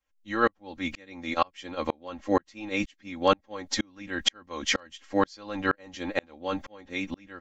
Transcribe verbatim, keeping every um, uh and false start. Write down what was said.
Europe will be getting the option of a one hundred fourteen horsepower one point two liter turbocharged four-cylinder engine and a one point eight liter